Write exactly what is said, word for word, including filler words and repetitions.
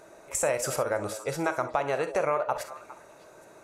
de sus órganos. Es una campaña de terror absoluta.